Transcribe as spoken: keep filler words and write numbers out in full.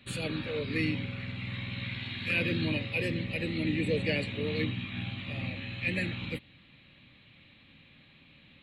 some or lead, and I didn't want to. I didn't. I didn't want to use those guys early. Um, and then the